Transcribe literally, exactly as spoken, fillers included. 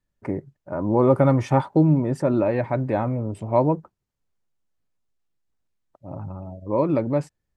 اوكي، بقول لك انا مش هحكم، اسأل اي حد يا عم من صحابك. أه بقول لك بس.